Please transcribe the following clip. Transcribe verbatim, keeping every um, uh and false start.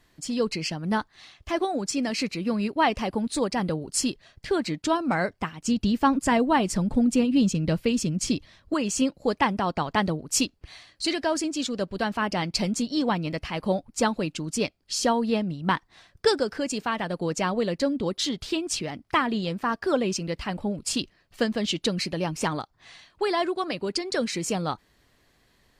武器又指什么呢？太空武器呢是指用于外太空作战的武器，特指专门打击敌方在外层空间运行的飞行器、卫星或弹道导弹的武器。随着高新技术的不断发展，沉寂亿万年的太空将会逐渐硝烟弥漫。各个科技发达的国家为了争夺制天权，大力研发各类型的太空武器，纷纷是正式的亮相了。未来如果美国真正实现了